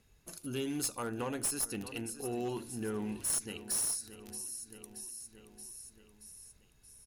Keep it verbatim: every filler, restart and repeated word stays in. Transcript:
Limbs are non-existent in all known snakes.